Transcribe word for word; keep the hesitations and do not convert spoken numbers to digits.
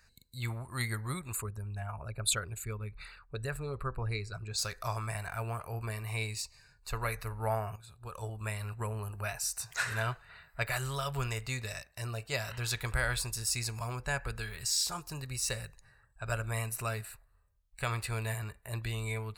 you you're rooting for them now. Like I'm starting to feel like, well, definitely with Purple Haze, I'm just like, oh man, I want Old Man Hayes to right the wrongs with Old Man Roland West, you know? Like I love when they do that. And like, yeah, there's a comparison to season one with that, but there is something to be said about a man's life coming to an end and being able